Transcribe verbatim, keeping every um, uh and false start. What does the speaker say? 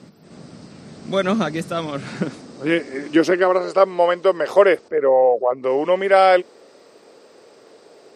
Bueno, aquí estamos. Oye, yo sé que habrás estado en momentos mejores, pero cuando uno mira el